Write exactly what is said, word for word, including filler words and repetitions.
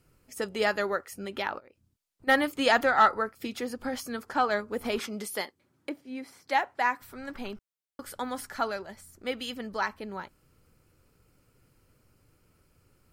of the other works in the gallery. None of the other artwork features a person of color with Haitian descent. If you step back from the painting, it looks almost colorless, maybe even black and white.